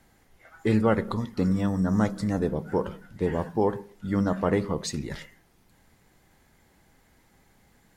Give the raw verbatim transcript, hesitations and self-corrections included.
El barco tenía una máquina de vapor de vapor y un aparejo auxiliar.